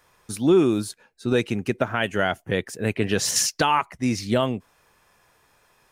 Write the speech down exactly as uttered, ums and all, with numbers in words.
lose so they can get the high draft picks and they can just stock these young